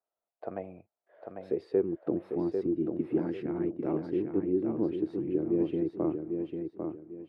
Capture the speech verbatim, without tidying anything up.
também, também. Não sei se é tão fã assim de, de viajar e tal. Eu mesmo gosto assim, já viajei pra, já viajei pra.